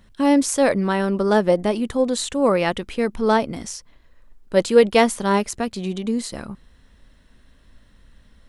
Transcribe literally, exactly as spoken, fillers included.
I am certain, my own beloved, that you told a story out of pure politeness, but you had guessed that I expected you to do so.